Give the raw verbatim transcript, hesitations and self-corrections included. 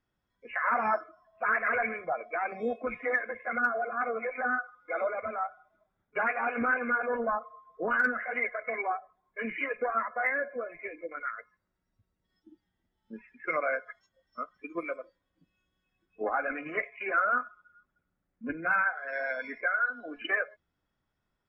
إشعارات صعد على المنبر قال مو كل شيء بالسماء والأرض لله، قالوا لا بلى، قال المال مال الله وأنا خليفة الله، إن شئت أعطيت وإن شئت منعت. شنو رأيك؟ ها؟ تقول له بلى. وهذا من يحكي ها من لسان وشيء